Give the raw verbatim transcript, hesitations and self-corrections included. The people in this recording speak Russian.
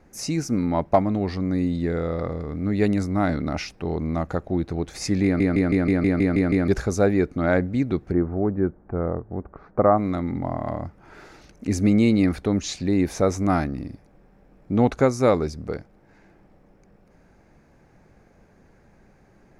Нацизм, помноженный, ну, я не знаю на что, на какую-то вот вселенную, ветхозаветную обиду, приводит вот к странным изменениям, в том числе и в сознании. Но вот, казалось бы,